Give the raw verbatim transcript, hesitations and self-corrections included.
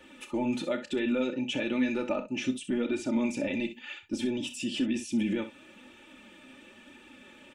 Aufgrund aktueller Entscheidungen der Datenschutzbehörde sind wir uns einig, dass wir nicht sicher wissen, wie wir